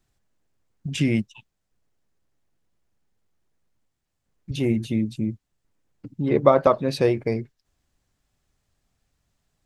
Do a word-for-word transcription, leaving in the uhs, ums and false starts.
जी जी जी जी, ये बात आपने सही कही।